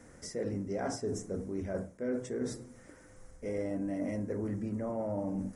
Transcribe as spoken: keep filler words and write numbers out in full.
selling the assets that we had purchased, and and there will be no